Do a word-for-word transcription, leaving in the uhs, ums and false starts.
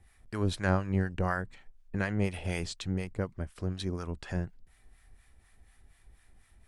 It was now near dark, and I made haste to make up my flimsy little tent.